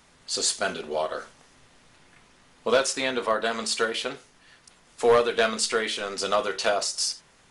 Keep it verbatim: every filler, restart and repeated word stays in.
suspended water. Well, that's the end of our demonstration. For other demonstrations and other tests,